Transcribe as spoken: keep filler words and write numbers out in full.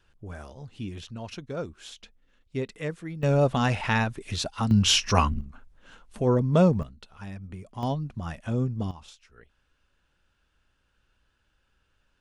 Well, he is not a ghost, yet every nerve I have is unstrung. For a moment I am beyond my own mastery.